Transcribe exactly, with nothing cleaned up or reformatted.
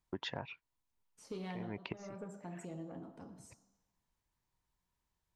escuchar. Sí, Créeme que anótate sí. otras canciones, anótalas.